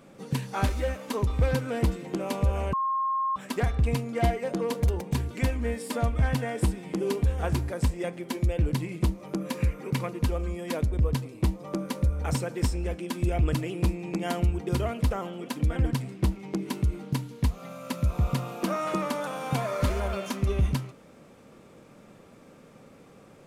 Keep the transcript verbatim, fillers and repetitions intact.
Aye, open me no. Yakin ya oh, give me some energy, yo. As you can see, I give you melody. Look on the dummy, oh, yeah, good body. As I dey sing, I give you harmony. And with the run down with the melody.